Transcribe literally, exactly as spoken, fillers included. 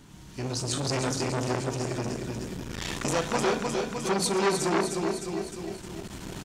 Wir müssen zusehen, dass wir dieser Kunde funktioniert so,